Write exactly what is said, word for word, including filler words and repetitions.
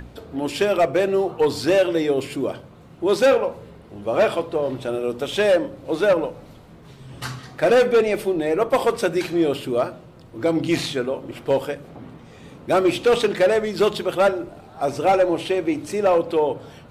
משה רבנו עוזר ליהושע. הוא עוזר לו. הוא מברך אותו, משנה לו את השם, עוזר לו. כלב בן יפונה, לא פחות צדיק מיהושע, הוא גם גיס שלו, משפחה. גם אשתו של כלב היא זאת שבכלל עזרה למשה והצילה אותו